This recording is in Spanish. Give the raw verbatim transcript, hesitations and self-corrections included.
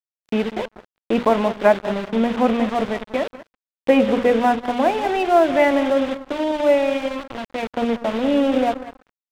y por mostrarnos su mejor, mejor versión. Facebook es más como, hey amigos, vean en dónde estuve, no sé, con mi familia,